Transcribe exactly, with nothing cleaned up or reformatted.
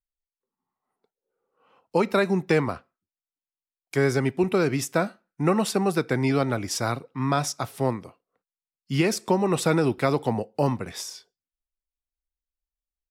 Hoy traigo un tema que desde mi punto de vista no nos hemos detenido a analizar más a fondo, y es cómo nos han educado como hombres.